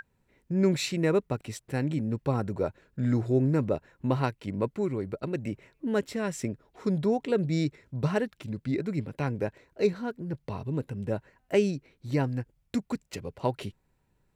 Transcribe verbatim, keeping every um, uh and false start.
ꯅꯨꯡꯁꯤꯅꯕ ꯄꯥꯀꯤꯁꯇꯥꯟꯒꯤ ꯅꯨꯄꯥꯗꯨꯒ ꯂꯨꯍꯣꯡꯅꯕ ꯃꯍꯥꯛꯀꯤ ꯃꯄꯨꯔꯣꯏꯕ ꯑꯃꯗꯤ ꯃꯆꯥꯁꯤꯡ ꯍꯨꯟꯗꯣꯛꯂꯝꯕꯤ ꯚꯥꯔꯠꯀꯤ ꯅꯨꯄꯤ ꯑꯗꯨꯒꯤ ꯃꯇꯥꯡꯗ ꯑꯩꯍꯥꯛꯅ ꯄꯥꯕ ꯃꯇꯝꯗ ꯑꯩ ꯌꯥꯝꯅ ꯇꯨꯀꯠꯆꯕ ꯐꯥꯎꯈꯤ ꯫